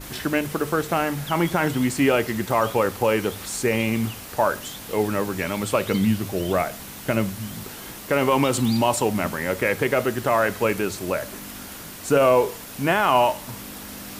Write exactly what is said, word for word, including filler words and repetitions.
instrument for the first time, how many times do we see like a guitar player play the same parts over and over again, almost like a musical rut, kind of, kind of almost muscle memory. Okay, I pick up a guitar, I play this lick. So now